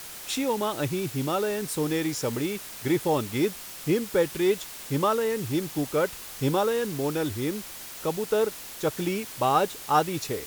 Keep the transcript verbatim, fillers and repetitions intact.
પક્ષીઓમાં અહીં હિમાલયન સોનેરી સમડી, ગ્રીફોન ગીધ, હિમ partridge, Himalayan હિમ કુકટ, Himalayan Monel હિમ, કબૂતર, ચકલી, બાજ આદિ છે.